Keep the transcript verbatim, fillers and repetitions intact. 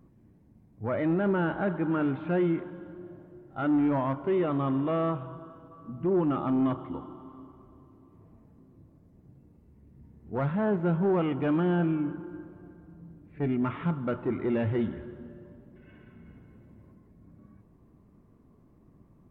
وإنما أجمل شيء أن يعطينا الله دون أن نطلب، وهذا هو الجمال في المحبة الإلهية.